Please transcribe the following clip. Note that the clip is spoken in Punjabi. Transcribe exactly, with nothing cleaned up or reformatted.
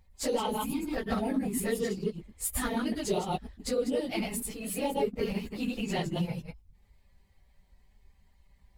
ਚਲਾਜ਼ੀਨ ਘਟਾਉਣ ਦੀ ਸਰਜਰੀ ਸਥਾਨਕ ਜਾਂ ਜਨਰਲ ਐਨਸਥੀਸੀਆ ਦੇ ਤਹਿਤ ਕੀਤੀ ਜਾਂਦੀ ਹੈ।